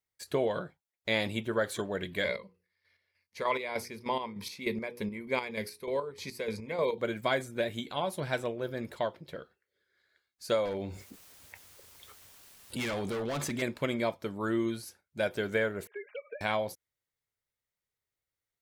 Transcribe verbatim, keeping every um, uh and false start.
store, and he directs her where to go. Charlie asks his mom if she had met the new guy next door. She says no, but advises that he also has a live-in carpenter. So, you know, they're once again putting up the ruse that they're there to fix up the house.